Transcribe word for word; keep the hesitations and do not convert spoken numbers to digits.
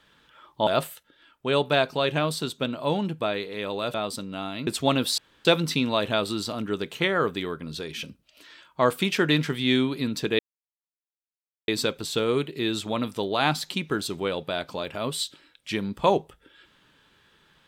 A L F, Whaleback Lighthouse has been owned by A L F since two thousand nine. It's one of seventeen lighthouses under the care of the organization. Our featured interview in today's episode is one of the last keepers of Whaleback Lighthouse, Jim Pope.